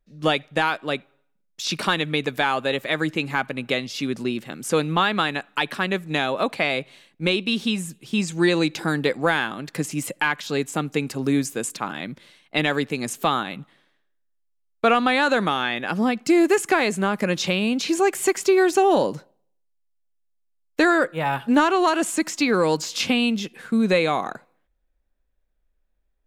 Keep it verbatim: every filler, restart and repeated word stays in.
like that, like she kind of made the vow that if everything happened again, she would leave him. So in my mind, I kind of know, okay, maybe he's he's really turned it round because he's actually had something to lose this time and everything is fine. But on my other mind, I'm like, dude, this guy is not going to change. He's like sixty years old. There are yeah. not a lot of sixty-year-olds change who they are.